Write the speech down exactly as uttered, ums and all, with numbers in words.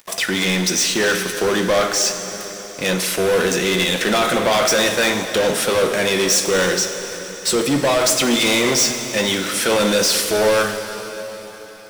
Three games is here for forty bucks, and four is eighty. And if you're not going to box anything, don't fill out any of these squares. So if you box three games and you fill in this four